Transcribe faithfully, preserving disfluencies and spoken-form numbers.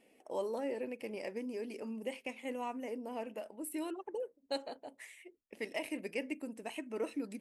والله يا رنا كان يقابلني يقول لي ام ضحكه حلوه عامله ايه النهارده، بصي هو لوحده. في الاخر بجد كنت بحب اروح له